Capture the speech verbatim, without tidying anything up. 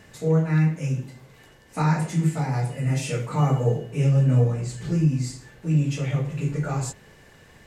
four nine eight, five two five, and that's Chicago, Illinois. Please, we need your help to get the gospel.